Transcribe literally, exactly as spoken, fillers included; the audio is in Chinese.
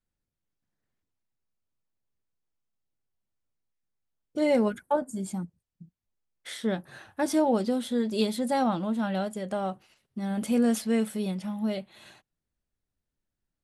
对，我超级想。是，而且我就是也是在网络上了解到，嗯，Taylor Swift 演唱会